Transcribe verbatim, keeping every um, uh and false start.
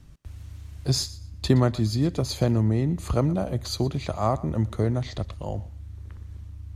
Es thematisiert das Phänomen fremder, exotischer Arten im Kölner Stadtraum.